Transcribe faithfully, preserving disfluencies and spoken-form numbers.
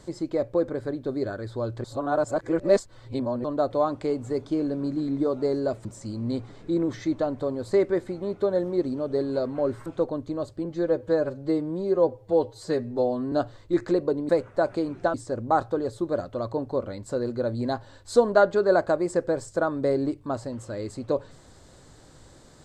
che ha poi preferito virare su altri sonara sacredness. In mondato anche Ezechiel Miliglio del Fanzini. In uscita Antonio Sepe, finito nel mirino del Molfanto, continua a spingere per Demiro Pozzebon, il club di Fetta, che intanto mister Bartoli ha superato la concorrenza del Gravina. Sondaggio della Cavese per Strambelli, ma senza esito.